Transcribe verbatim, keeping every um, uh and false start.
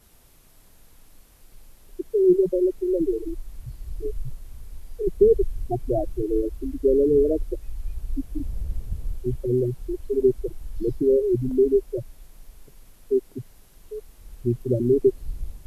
böyle kullanıyorum. Türkiye'de tatlı açıyorlar. Şimdi genel olarak da insanlar sınıfını da motive edilmeyi de yükselenmeyi de